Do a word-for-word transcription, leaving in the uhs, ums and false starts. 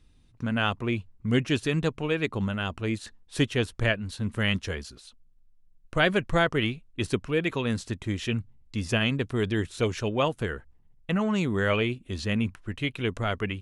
monopoly merges into political monopolies, such as patents and franchises. Private property is a political institution designed to further social welfare, and only rarely is any particular property